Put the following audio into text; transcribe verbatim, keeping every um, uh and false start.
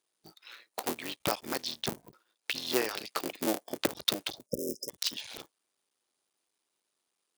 conduit par Madidou, pillèrent les campements emportant troupeaux captifs.